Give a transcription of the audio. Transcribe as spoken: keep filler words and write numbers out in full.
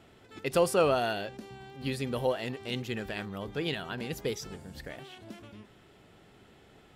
It's also uh, using the whole en engine of Emerald, but you know, I mean, it's basically from scratch.